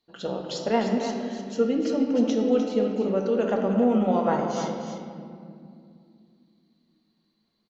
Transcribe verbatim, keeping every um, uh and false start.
o extrems sovint són punxeguts i amb curvatura cap amunt o a baix.